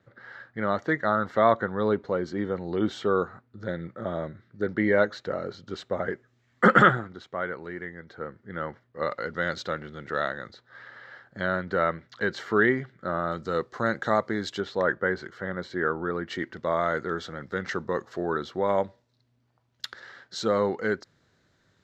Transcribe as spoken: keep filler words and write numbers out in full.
You know, I think Iron Falcon really plays even looser than um, than B X does, despite despite it leading into, you know, uh, Advanced Dungeons and Dragons. And um, it's free. Uh, the print copies, just like Basic Fantasy, are really cheap to buy. There's an adventure book for it as well. So it's